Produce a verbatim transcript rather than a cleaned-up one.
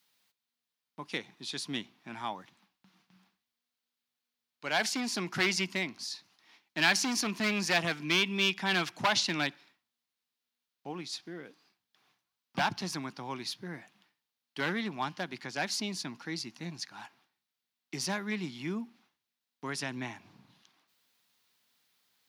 Okay, it's just me and Howard. But I've seen some crazy things. And I've seen some things that have made me kind of question, like, Holy Spirit, baptism with the Holy Spirit. Do I really want that? Because I've seen some crazy things, God. Is that really you? Or is that man?